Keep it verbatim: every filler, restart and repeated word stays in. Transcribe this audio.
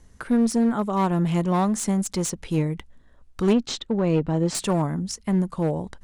crimson of autumn had long since disappeared, bleached away by the storms and the cold.